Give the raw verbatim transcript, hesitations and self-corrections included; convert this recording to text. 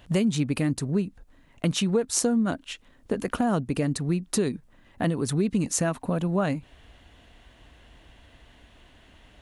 Then she began to weep, and she wept so much that the cloud began to weep too, and it was weeping itself quite a way.